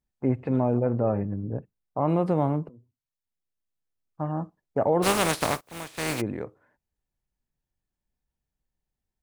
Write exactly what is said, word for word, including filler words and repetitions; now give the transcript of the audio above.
ihtimaller dahilinde. Anladım, anladım. Aha. Ya orada da mesela aklıma şey geliyor.